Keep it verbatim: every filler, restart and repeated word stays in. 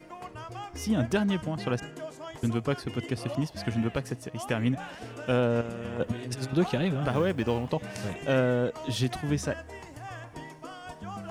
Si, un dernier point sur la série. Je ne veux pas que ce podcast se finisse parce que je ne veux pas que cette série se termine. Euh... Mais il y a la saison deux qui arrive. Hein. Bah ouais, mais dans longtemps. Ouais. Euh, j'ai trouvé ça